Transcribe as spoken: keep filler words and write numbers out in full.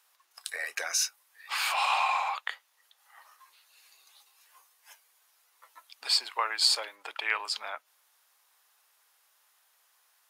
Yeah, he does. Fuck. This is where he's saying the deal, isn't it?